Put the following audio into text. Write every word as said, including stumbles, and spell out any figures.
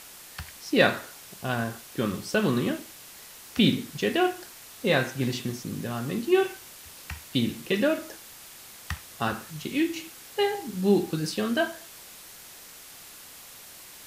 Siyah e, piyonu savunuyor. Fil C dört. Beyaz gelişmesini devam ediyor. Fil G dört. At C üç. Ve bu pozisyonda